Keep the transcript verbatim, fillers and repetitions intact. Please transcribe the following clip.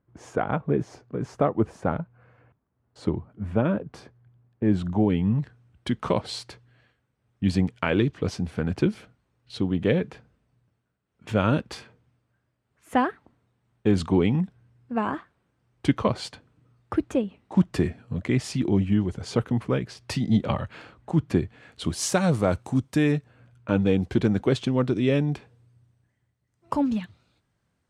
sa. Let's let's start with sa. So that is going to cost. Using alle plus infinitive. So we get that ça is going va to cost. Coûter. Coûter. Okay, C O U with a circumflex, T E R. Coûter. So ça va coûter, and then put in the question word at the end. Combien?